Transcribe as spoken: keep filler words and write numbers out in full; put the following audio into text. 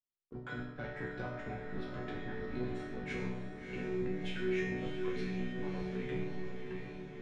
Kirkpatrick doctrine was particularly influential in the administration of President Ronald Reagan.